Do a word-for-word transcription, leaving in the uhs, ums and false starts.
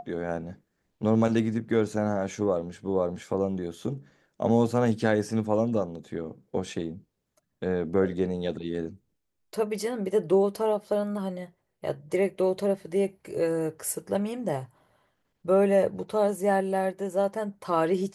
diyor yani. Normalde gidip görsen ha şu varmış bu varmış falan diyorsun. Ama o sana hikayesini falan da anlatıyor o şeyin, e, bölgenin ya da yerin. Tabii canım, bir de doğu taraflarında hani, ya direkt doğu tarafı diye e, kısıtlamayayım da, böyle bu tarz yerlerde zaten tarih